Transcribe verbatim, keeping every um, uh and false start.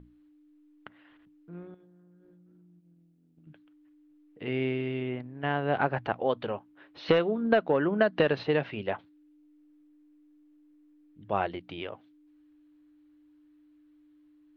Eh, nada, acá está, otro. Segunda columna, tercera fila. Vale, tío.